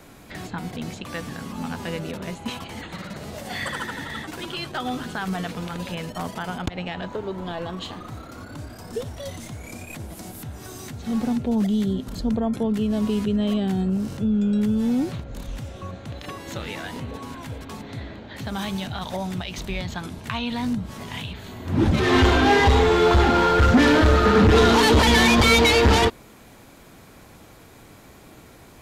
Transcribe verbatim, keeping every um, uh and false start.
something secret lang mga taga-D O S T. May kita akong kasama na pamangkin. Oh, parang Amerikano. Tulog nga lang siya. Baby! Sobrang pogi. Sobrang pogi ng baby na yan. Mm. So, yun. Samahan niyo akong ma-experience ang island life.